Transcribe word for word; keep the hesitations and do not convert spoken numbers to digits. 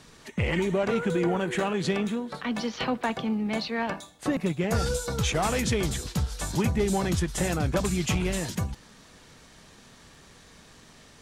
Anybody could be one of Charlie's Angels? I just hope I can measure up. Think again. Charlie's Angels. Weekday mornings at ten on W G N.